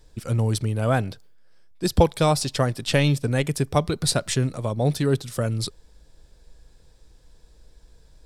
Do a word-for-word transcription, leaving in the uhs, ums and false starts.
annoys me no end. This podcast is trying to change the negative public perception of our multi-roasted friends